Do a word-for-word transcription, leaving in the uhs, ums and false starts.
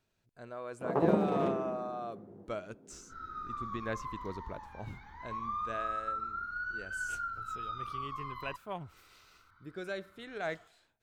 And I was like, yeah, but it would be nice if it was a platform. And then, yes. And so you're making it in the platform? Because I feel like